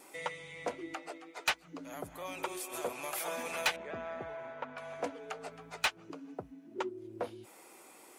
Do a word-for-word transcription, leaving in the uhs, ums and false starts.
I've gone loose now, my phone up.